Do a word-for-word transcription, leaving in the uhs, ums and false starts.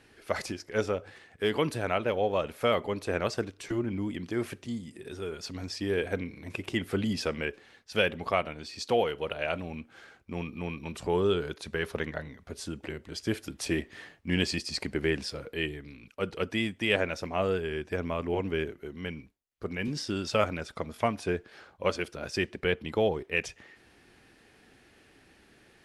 faktisk. Altså, øh, grunden til, at han aldrig overvejede det før, og grunden til, at han også er lidt tøvende nu, jamen det er jo fordi, altså, som han siger, han, han kan ikke helt forlige sig med Sverigedemokraternes historie, hvor der er nogle, nogle, nogle, nogle tråde tilbage fra dengang partiet blev, blev stiftet til nynazistiske bevægelser. Øh, og og det, det er han altså meget, det er han meget loren ved, men på den anden side, så er han altså kommet frem til, også efter at have set debatten i går, at